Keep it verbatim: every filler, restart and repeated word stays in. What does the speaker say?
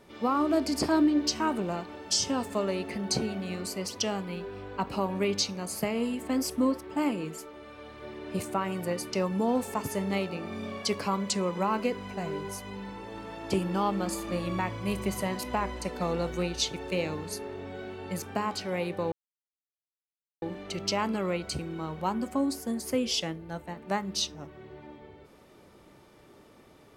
while the determined traveler cheerfully continues his journey. Upon reaching a safe and smooth place, he finds it still more fascinating to come to a rugged place, the enormously magnificent spectacle of which he feels is better able to generate him a wonderful sensation of adventure.